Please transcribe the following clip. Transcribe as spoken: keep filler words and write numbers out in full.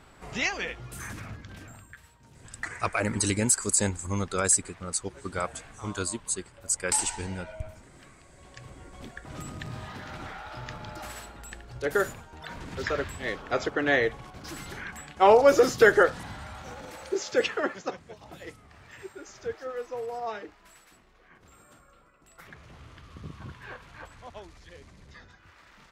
Damn it! Ab einem Intelligenzquotienten von hundertdreißig gilt man als hochbegabt, unter siebzig als geistig behindert. Sticker? Or is that a grenade? That's a grenade. Oh, it was a sticker! The sticker is a lie! The sticker is a lie! Oh shit.